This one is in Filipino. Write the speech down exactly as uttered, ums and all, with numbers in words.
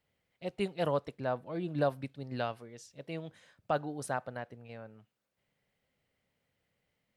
Ito yung erotic love or yung love between lovers. Ito yung pag-uusapan natin ngayon.